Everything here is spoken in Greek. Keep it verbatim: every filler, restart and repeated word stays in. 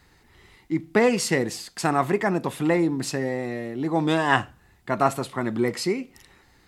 Οι Pacers ξαναβρήκανε το Flame σε λίγο με κατάσταση που είχαν μπλέξει.